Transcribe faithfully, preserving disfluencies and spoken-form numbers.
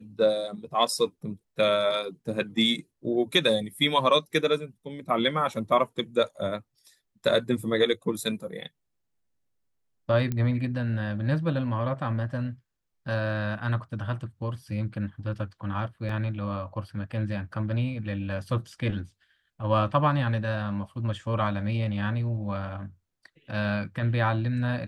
آه، متعصب ت- تهديه وكده. يعني في مهارات كده لازم تكون متعلمها عشان تعرف تبدأ آه، تقدم في مجال الكول سنتر يعني. طيب جميل جدا. بالنسبة للمهارات عامة، آه، أنا كنت دخلت في كورس يمكن حضرتك تكون عارفه، يعني اللي هو كورس ماكنزي أند كومباني للسوفت سكيلز. هو طبعا يعني ده المفروض مشهور عالميا يعني، وكان بيعلمنا